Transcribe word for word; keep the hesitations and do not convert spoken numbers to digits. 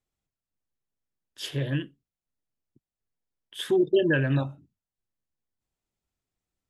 钱出现的人吗？